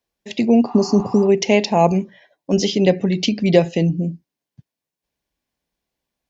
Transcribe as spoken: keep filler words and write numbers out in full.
Beschäftigung müssen Priorität haben und sich in der Politik wiederfinden.